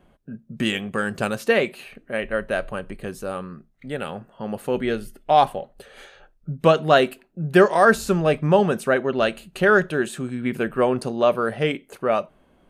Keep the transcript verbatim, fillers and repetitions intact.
being burnt on a stake, right? Or at that point, because, um, you know, homophobia is awful. But, like, there are some, like, moments, right, where, like, characters who you've either grown to love or hate throughout